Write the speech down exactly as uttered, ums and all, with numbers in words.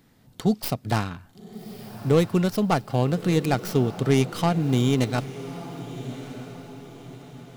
ทุกสัปดาห์โดยคุณสมบัติของนักเรียนหลักสูตรรีคอนนี้นะครับ